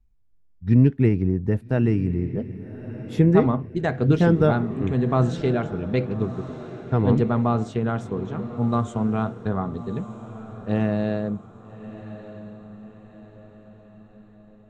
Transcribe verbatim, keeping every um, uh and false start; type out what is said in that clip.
Günlükle ilgili, defterle ilgiliydi. Şimdi Tamam. Bir dakika bir dur tane şimdi. daha. Ben ilk Hı, önce bazı şeyler soracağım. Bekle dur dur. tamam. Önce ben bazı şeyler soracağım. Ondan sonra devam edelim. Ee,